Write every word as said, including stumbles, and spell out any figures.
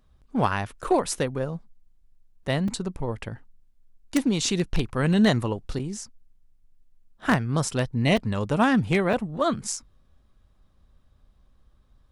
Why, of course they will. Then to the porter. Give me a sheet of paper and an envelope, please. I must let Ned know that I am here at once.